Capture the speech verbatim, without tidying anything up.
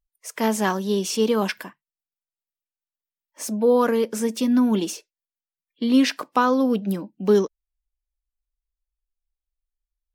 — сказал ей Сережка. Сборы затянулись. Лишь к полудню был